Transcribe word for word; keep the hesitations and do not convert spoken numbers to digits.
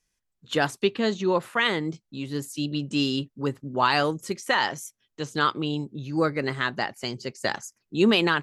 Just because your friend uses C B D with wild success does not mean you are going to have that same success. You may not